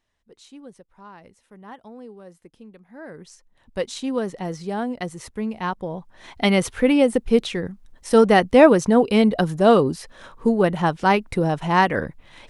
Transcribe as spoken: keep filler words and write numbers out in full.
But she was surprised, for not only was the kingdom hers, but she was as young as a spring apple and as pretty as a pitcher, so that there was no end of those who would have liked to have had her.